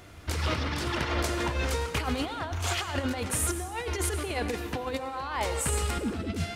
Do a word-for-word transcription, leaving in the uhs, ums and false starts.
Coming up, how to make snow disappear before your eyes.